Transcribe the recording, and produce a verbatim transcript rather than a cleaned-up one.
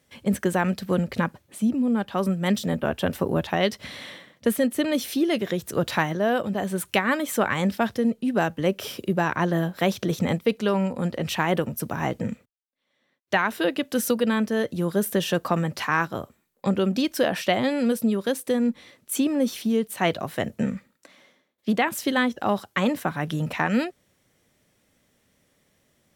Insgesamt wurden knapp siebenhunderttausend Menschen in Deutschland verurteilt. Das sind ziemlich viele Gerichtsurteile und da ist es gar nicht so einfach, den Überblick über alle rechtlichen Entwicklungen und Entscheidungen zu behalten. Dafür gibt es sogenannte juristische Kommentare. Und um die zu erstellen, müssen Juristinnen ziemlich viel Zeit aufwenden. Wie das vielleicht auch einfacher gehen kann,